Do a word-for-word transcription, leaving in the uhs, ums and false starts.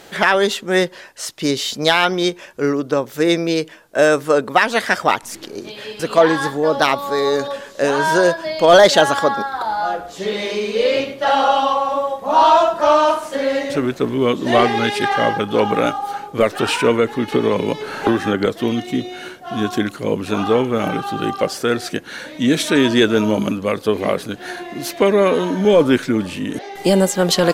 Jechałyśmy z pieśniami ludowymi w Gwarze Chachłackiej, z okolic Włodawy, z Polesia Zachodniego. Żeby to było ładne, ciekawe, dobre, wartościowe, kulturowo. Różne gatunki, nie tylko obrzędowe, ale tutaj pasterskie. I jeszcze jest jeden moment bardzo ważny. Sporo młodych ludzi. Ja nazywam się